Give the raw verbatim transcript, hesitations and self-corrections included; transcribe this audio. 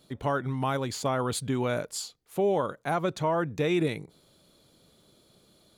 part in Miley Cyrus duets. four. Avatar dating.